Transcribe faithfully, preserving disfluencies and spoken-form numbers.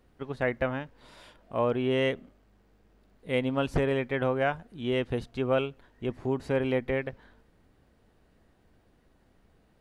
कुछ आइटम है। और ये एनिमल से रिलेटेड हो गया, ये फेस्टिवल, ये फूड से रिलेटेड,